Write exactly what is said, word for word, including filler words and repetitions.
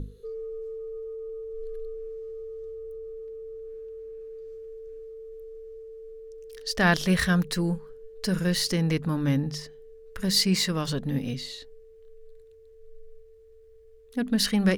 Sta het lichaam toe te rusten in dit moment, precies zoals het nu is. Je hebt misschien bij